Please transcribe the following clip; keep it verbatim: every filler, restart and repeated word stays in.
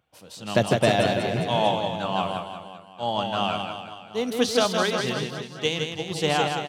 And I'm That's a bad idea. Oh, no. Oh, no. Then for some reason, Dan pulls out